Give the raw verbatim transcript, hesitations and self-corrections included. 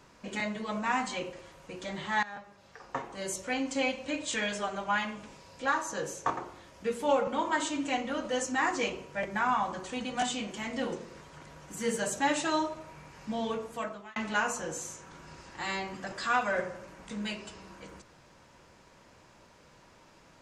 We can do a magic. We can have these printed pictures on the wine glasses. Before, no machine can do this magic, but now the three D machine can do. This is a special mode for the wine glasses and the cover to make